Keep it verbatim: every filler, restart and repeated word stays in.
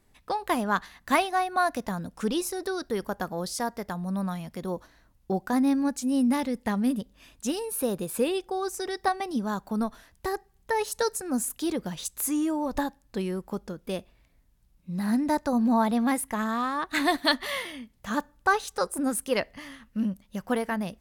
今回は海外マーケターのクリス・ドゥという方がおっしゃってたものなんやけど、お金持ちになるために、人生で成功するためにはこのたった一つのスキルが必要だということで、何だと思われますか？たった一つのスキル。うん。いや、これがね、